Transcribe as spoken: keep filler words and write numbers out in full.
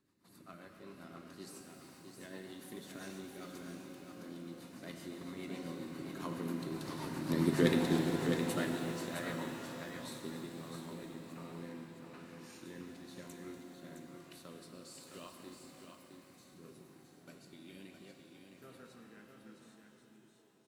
I reckon um, just, just you know, you finish training, you go and you basically a meeting or covering to, you know, get ready to get ready to train the next day or you know, get on holiday and try and learn, learn with this young group. So, so it's us drafting, drafting, basically learning. Yep.